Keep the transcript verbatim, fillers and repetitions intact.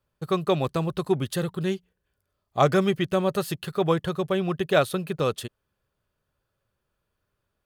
ଶିକ୍ଷକଙ୍କ ମତାମତକୁ ବିଚାରକୁ ନେଇ ଆଗାମୀ ପିତାମାତା ଶିକ୍ଷକ ବୈଠକ ପାଇଁ ମୁଁ ଟିକେ ଆଶଙ୍କିତ ଅଛି।